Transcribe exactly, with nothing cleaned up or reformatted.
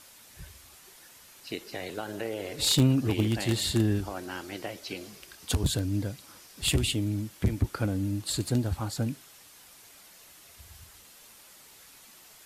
心如果一直是走神的，修行并不可能是真的发生。